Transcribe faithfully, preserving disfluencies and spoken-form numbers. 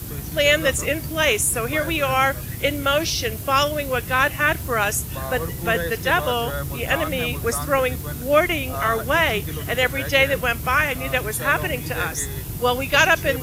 plan that's in place. So here we are in motion, following what God had for us, but but the devil, the enemy, was throwing thwarting our way, and every day that went by, I knew that was happening to us. Well, we got up in